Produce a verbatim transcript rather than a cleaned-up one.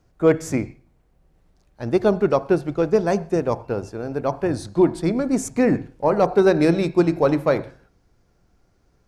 courtesy. And they come to doctors because they like their doctors, you know, and the doctor is good. So he may be skilled. All doctors are nearly equally qualified.